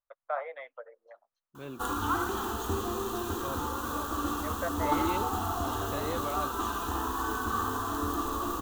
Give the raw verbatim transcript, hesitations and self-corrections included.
लगता ही नहीं पड़ेगी हमें। बिल्कुल। न्यूटन ने ही चाहिए, चाहिए बड़ा